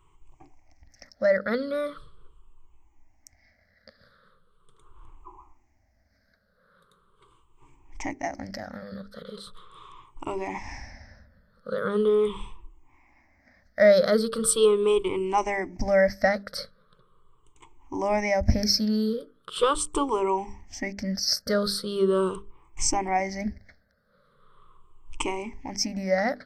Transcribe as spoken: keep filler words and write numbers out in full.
Let it render. Check that link out. I don't know what that is. Okay. Let it render. Alright, as you can see, I made another blur effect. Lower the opacity just a little so you can still see the sun rising. Okay, once you do that,